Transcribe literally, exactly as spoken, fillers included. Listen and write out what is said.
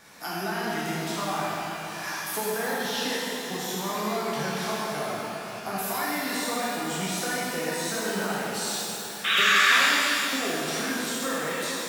and landed in time, for their ship was to unload her cargo, and finding the disciples, we stayed there seven days. They came forward through the Spirit